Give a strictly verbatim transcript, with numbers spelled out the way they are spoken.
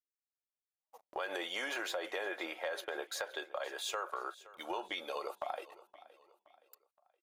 When the user's identity has been accepted by the server, you will be notified.